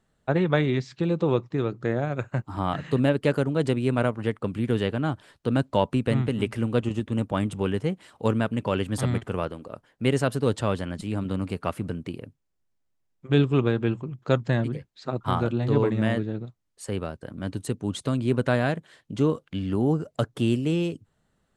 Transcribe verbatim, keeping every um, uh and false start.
अरे भाई इसके लिए तो वक्त ही वक्त है यार। हाँ, तो मैं क्या करूँगा, जब ये हमारा प्रोजेक्ट कंप्लीट हो जाएगा ना, तो मैं कॉपी पेन पे हम्म लिख लूँगा जो जो तूने पॉइंट्स बोले थे, और मैं अपने कॉलेज में हम्म। सबमिट करवा दूंगा। मेरे हिसाब से तो अच्छा हो जाना चाहिए, हम दोनों की काफ़ी बनती है। बिल्कुल भाई बिल्कुल, करते हैं ठीक अभी, है। साथ में हाँ, कर लेंगे, तो बढ़िया मैं, हो जाएगा। सही बात है, मैं तुझसे पूछता हूँ, ये बता यार, जो लोग अकेले